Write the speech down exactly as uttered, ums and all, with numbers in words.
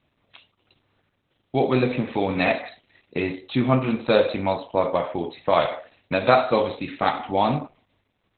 What we're looking for next is two hundred thirty multiplied by forty-five. Now that's obviously fact one.